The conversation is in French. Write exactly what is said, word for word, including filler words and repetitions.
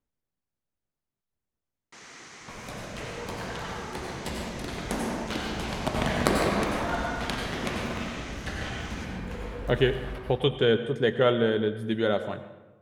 OK. Pour toute, euh, toute l'école euh, du début à la fin.